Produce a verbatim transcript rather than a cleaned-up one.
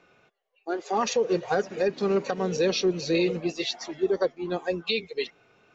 Beim Fahrstuhl im Alpen-Elbtunnel kann man sehr schön sehen, wie sich zu jeder Kabine ein Gegengewicht